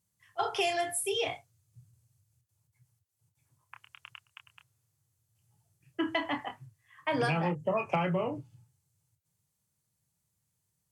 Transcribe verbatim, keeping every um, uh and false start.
Okay, let's see it. I love now that. Start, Tybo.